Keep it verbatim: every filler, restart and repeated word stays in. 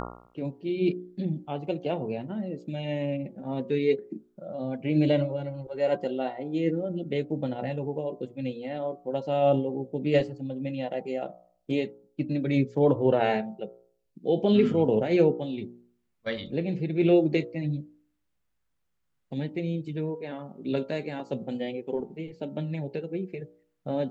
क्योंकि आजकल क्या हो गया ना इसमें, अ, जो ये ड्रीम इलेवन वगैरह चल रहा है, ये तो मतलब बेवकूफ़ बना रहे हैं लोगों को, और कुछ भी नहीं है। और थोड़ा सा लोगों को भी ऐसे समझ में नहीं आ रहा कि यार ये कितनी बड़ी फ्रॉड हो रहा है, मतलब ओपनली फ्रॉड हम्म। हो रहा है ये, ओपनली। वही। लेकिन फिर भी लोग देखते नहीं, समझते नहीं इन चीज़ों को कि हाँ, लगता है कि हाँ सब बन जाएंगे करोड़पति। सब बनने होते तो भाई फिर